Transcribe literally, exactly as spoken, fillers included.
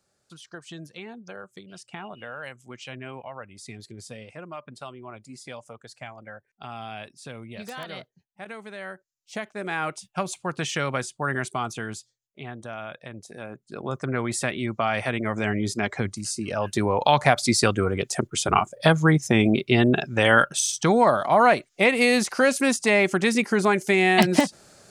subscriptions and their famous calendar, of which I know already Sam's going to say, hit them up and tell them you want a D C L focused calendar. Uh, so yes, head, o- head over there, check them out, help support the show by supporting our sponsors, and uh, and uh, let them know we sent you by heading over there and using that code D C L Duo, all caps D C L Duo, to get ten percent off everything in their store. All right. It is Christmas Day for Disney Cruise Line fans.